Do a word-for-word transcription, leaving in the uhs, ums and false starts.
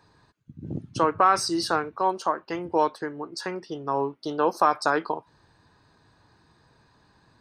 在巴士上剛才經過屯門青田路見到發仔講